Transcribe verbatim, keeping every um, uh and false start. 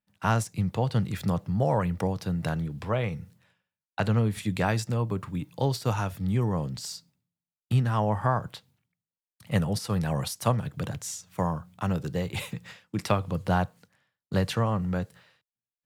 as important, if not more important than your brain. I don't know if you guys know, but we also have neurons in our heart and also in our stomach, but that's for another day. We'll talk about that later on. But